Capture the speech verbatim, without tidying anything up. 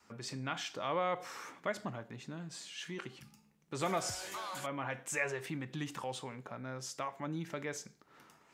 ein bisschen nascht, aber pff, weiß man halt nicht, ne? Ist schwierig. Besonders, weil man halt sehr, sehr viel mit Licht rausholen kann, ne? Das darf man nie vergessen.